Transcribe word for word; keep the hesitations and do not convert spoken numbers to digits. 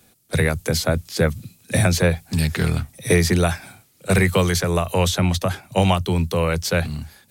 periaatteessa, että se, eihän se, ja kyllä. ei sillä rikollisella ole semmoista omatuntoa, että se mm.